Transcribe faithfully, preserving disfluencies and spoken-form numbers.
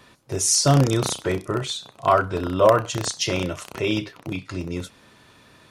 The Sun newspapers are the largest chain of paid weekly newspapers.